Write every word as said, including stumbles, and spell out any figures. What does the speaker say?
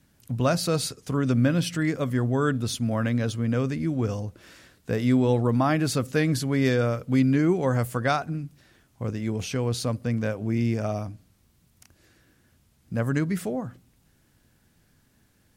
Bless us through the ministry of your word this morning, as we know that you will, that you will remind us of things we uh, we knew or have forgotten, or that you will show us something that we uh, never knew before.